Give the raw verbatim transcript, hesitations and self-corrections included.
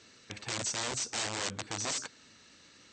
ten cents, I would, because this